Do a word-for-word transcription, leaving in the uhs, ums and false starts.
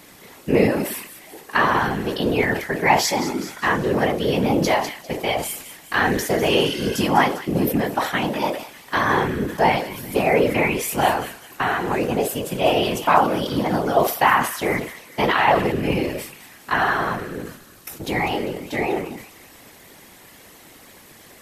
move um, in your progression. Um, you want to be a ninja with this. Um, so they you do want movement behind it, um, but very, very slow. Um, what you're going to see today is probably even a little faster than I would move um, during during